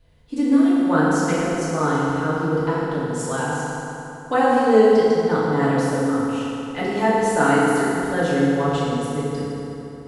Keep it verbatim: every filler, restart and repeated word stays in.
He did not at once make up his mind how he would act on this last. While he lived, it did not matter so much, and he had besides a certain pleasure in watching his victim.